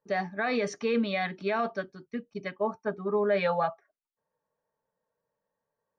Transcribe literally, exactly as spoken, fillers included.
raieskeemi järgi jaotatud tükkide kohta turule jõuab.